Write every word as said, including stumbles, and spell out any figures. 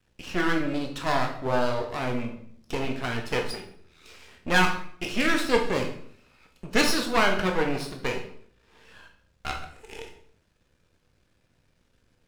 hearing me talk while I'm getting kind of tipsy. Now, here's the thing. This is why I'm covering this debate. Uh,